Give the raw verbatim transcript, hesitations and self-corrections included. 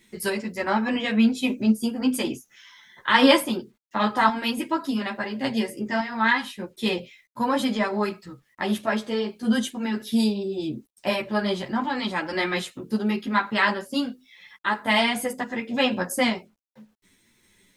dezoito, dezenove, no dia vinte, vinte e cinco, vinte e seis. Aí, assim, falta um mês e pouquinho, né? quarenta dias. Então, eu acho que, como hoje é dia oito, a gente pode ter tudo, tipo, meio que é, planejado. Não planejado, né? Mas, tipo, tudo meio que mapeado, assim, até sexta-feira que vem, pode ser?